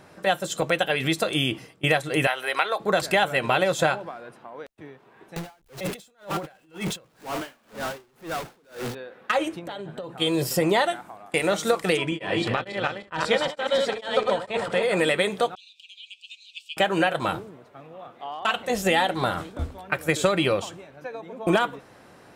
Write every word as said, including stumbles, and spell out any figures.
pedazo de escopeta que habéis visto y, y, las, y las demás locuras que hacen, ¿vale? O sea, es que es una locura, lo dicho. Hay tanto que enseñar que no os lo creeríais, ¿vale? Así han estado enseñando con gente en el evento modificar un arma, partes de arma, accesorios, una